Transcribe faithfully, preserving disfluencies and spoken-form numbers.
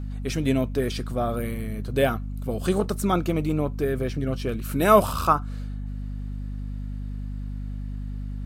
יש מדינות שכבר, אתה יודע, כבר הוכיחו את עצמן כמדינות, ויש מדינות שלפני ההוכחה.